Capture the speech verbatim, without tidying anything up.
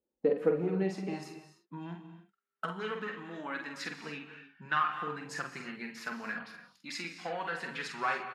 That forgiveness is a little bit more than simply not holding something against someone else. You see, Paul doesn't just write